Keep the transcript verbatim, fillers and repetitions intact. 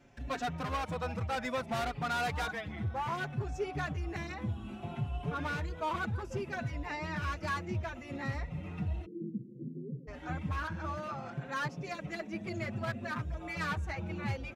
पचहत्तरवां स्वतंत्रता दिवस भारत मना रहा है, क्या कहेंगे? बहुत खुशी का दिन है, हमारी बहुत खुशी का दिन है, आजादी का दिन है। राष्ट्रीय अध्यक्ष जी के नेतृत्व में हम लोग ने आज साइकिल रैली